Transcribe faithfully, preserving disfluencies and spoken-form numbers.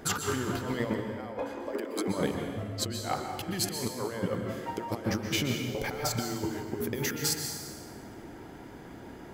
coming on the now like it was money. So yeah, kidney stones are random. They're hydration past due with interest